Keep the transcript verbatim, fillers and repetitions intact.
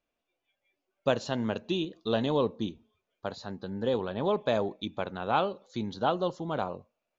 Per Sant Martí, la neu al pi; per Sant Andreu, la neu al peu, i per Nadal, fins dalt del fumeral.